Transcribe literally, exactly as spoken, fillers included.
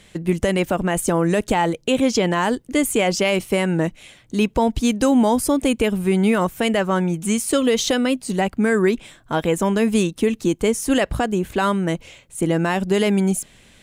Bulletin d'information locale et régionale de C A G A F M. Les pompiers d'Aumont sont intervenus en fin d'avant-midi sur le chemin du lac Murray en raison d'un véhicule qui était sous la proie des flammes. C'est le maire de la municipalité